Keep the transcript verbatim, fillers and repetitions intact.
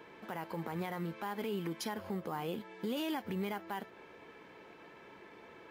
para acompañar a mi padre y luchar junto a él. Lee la primera parte.